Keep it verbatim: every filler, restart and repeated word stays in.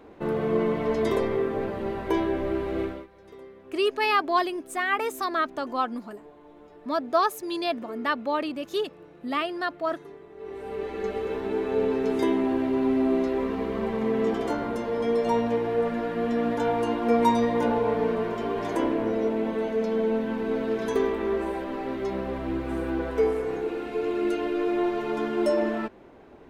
कृपया बलिङ चाँडै समाप्त गर्नुहोला! म दस मिनेटभन्दा बढीदेखि लाइनमा पर्ख